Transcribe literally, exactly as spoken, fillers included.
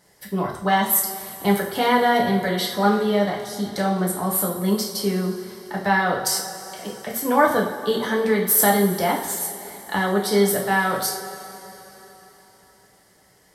northwest. And for Canada and British Columbia, that heat dome was also linked to about, it's north of eight hundred sudden deaths, uh, which is about